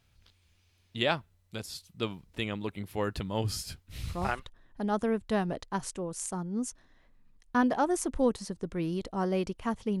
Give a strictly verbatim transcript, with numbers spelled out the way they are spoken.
Yeah, that's the thing I'm looking forward to most. Croft, another of Dermot Astor's sons, and other supporters of the breed are Lady Kathleen